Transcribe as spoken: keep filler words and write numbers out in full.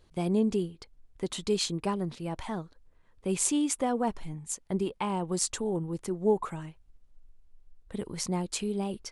Then indeed, the tradition gallantly upheld, they seized their weapons and the air was torn with the war cry. But it was now too late.